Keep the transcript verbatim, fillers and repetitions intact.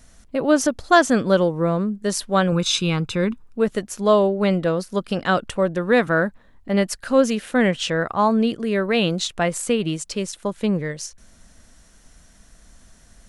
It was a pleasant little room, this one which she entered, with its low windows looking out toward the river, and its cozy furniture all neatly arranged by Sadie's tasteful fingers.